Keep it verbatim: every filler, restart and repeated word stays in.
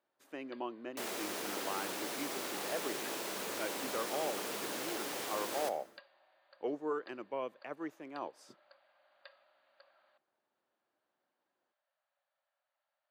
thing among many things in our lives, where Jesus is everything. Uh, he's our all. He's our all, over and above everything else.